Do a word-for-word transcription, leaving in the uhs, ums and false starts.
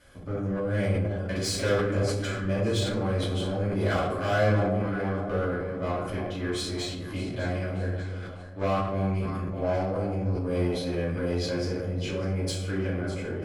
Over the moraine, I discovered that some tremendous noise was only the outcry of a newborn bird about fifty or sixty feet in diameter, rocking and wallowing in the waves it embraced as if enjoying its freedom after